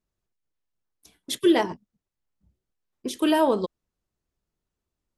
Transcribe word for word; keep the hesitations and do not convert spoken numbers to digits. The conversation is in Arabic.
مش كلها، مش كلها والله.